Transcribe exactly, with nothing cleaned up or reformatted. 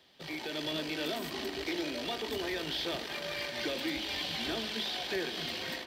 Kita ng mga nilalang, inyong matutunghayan sa Gabi ng Misteryo.